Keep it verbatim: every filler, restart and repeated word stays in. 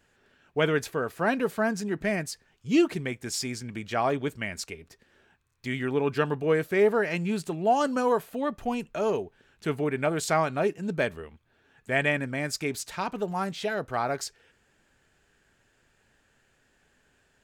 Whether it's for a friend or friends in your pants, you can make this season to be jolly with Manscaped. Do your little drummer boy a favor and use the Lawnmower four point oh to avoid another silent night in the bedroom. That and in Manscaped's top-of-the-line shower products,